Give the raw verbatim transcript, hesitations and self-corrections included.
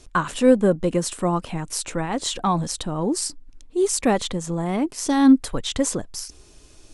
After the biggest frog had stretched all his toes, he stretched his legs and twitched his lips.